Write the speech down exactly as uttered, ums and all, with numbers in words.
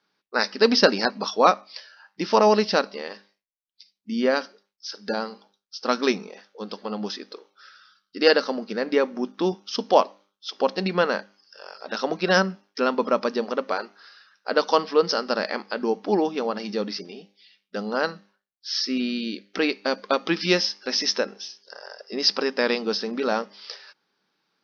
Nah, kita bisa lihat bahwa di four hourly chart-nya dia sedang struggling ya untuk menembus itu. Jadi ada kemungkinan dia butuh support. Supportnya di mana? Nah, ada kemungkinan dalam beberapa jam ke depan ada confluence antara M A twenty yang warna hijau di sini dengan si pre, uh, uh, previous resistance. Nah, ini seperti teori yang gue sering bilang,